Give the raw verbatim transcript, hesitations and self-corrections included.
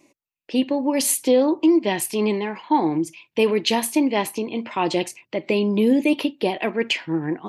People were still investing in their homes. They were just investing in projects that they knew they could get a return